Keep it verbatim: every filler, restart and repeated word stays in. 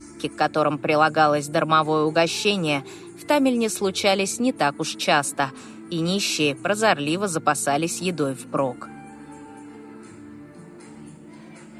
к которым прилагалось дармовое угощение, в Тамельне случались не так уж часто, и нищие прозорливо запасались едой впрок.